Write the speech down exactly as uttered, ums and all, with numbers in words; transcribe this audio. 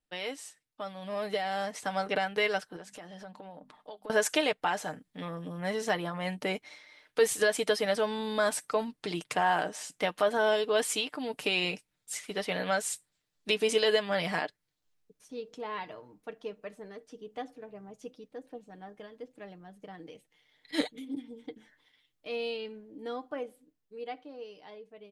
¿Ves? Cuando uno ya está más grande, las cosas que hace son como, o cosas que le pasan, no, no necesariamente, pues las situaciones son más complicadas. ¿Te ha pasado algo así, como que situaciones más difíciles de manejar? Sí, claro, porque personas chiquitas, problemas chiquitos, personas grandes, problemas grandes. Eh, no, pues mira que a diferencia